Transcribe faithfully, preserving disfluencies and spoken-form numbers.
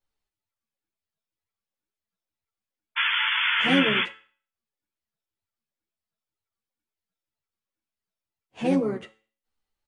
Hayward. Hayward.